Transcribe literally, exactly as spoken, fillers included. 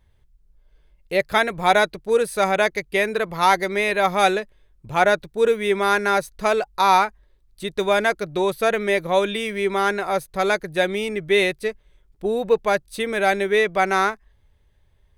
एखन भरतपुर शहरक केन्द्रभागमे रहल भरतपुर विमानस्थल आ चितवनक दोसर मेघौली विमानस्थलक जमीन बेच पूब पच्छिम रनवे बना